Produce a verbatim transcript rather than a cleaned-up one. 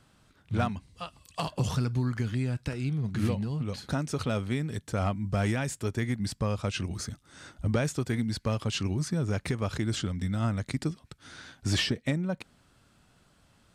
למה? האוכל הבולגרי הטעים עם הגבינות? לא, לא. כאן צריך להבין את הבעיה האסטרטגית מספר אחת של רוסיה. הבעיה האסטרטגית מספר אחת של רוסיה, זה עקב האכילס של המדינה הענקית הזאת, זה שאין לה...